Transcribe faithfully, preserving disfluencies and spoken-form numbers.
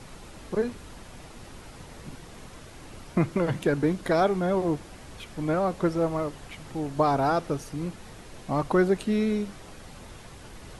Oi? Que é bem caro, né? O, tipo, não é uma coisa uma- tipo barata assim. É uma coisa que